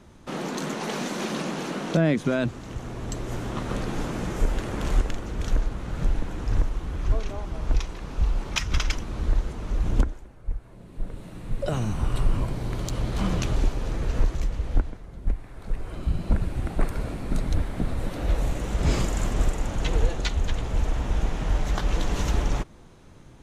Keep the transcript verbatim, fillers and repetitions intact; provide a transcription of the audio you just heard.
Thanks, man.